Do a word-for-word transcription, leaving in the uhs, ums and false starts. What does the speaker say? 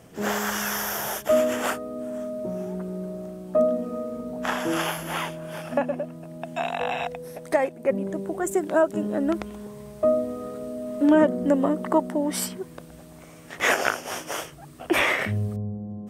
Kahit ganito po kasi ang aking ano, mahal na mahal ko po siya.